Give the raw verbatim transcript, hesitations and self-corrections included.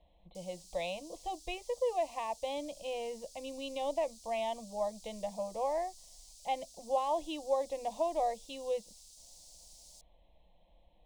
to his brain. So basically what happened is, I mean, we know that Bran warged into Hodor, and while he warged into Hodor, he was